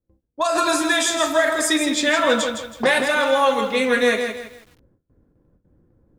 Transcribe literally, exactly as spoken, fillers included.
Welcome to this edition of Reckless Eating Challenge. Matt Time along with Gamer Nick.